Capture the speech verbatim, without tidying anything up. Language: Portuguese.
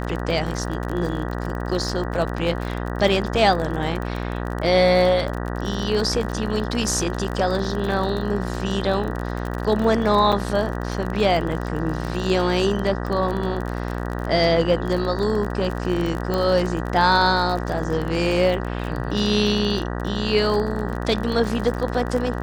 própria terra, com a sua própria parentela, não é? Uh, e eu senti muito isso, senti que elas não me viram como a nova Fabiana, que me viam ainda como a ganda maluca, que coisa e tal, estás a ver? E, e eu tenho uma vida completamente